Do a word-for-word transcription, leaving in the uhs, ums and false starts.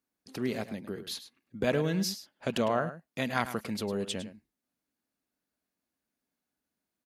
three ethnic groups: Bedouins, Hadar, and Africans origin.